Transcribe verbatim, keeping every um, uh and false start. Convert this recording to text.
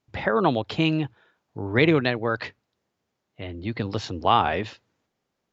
Paranormal King Radio Network, and you can listen live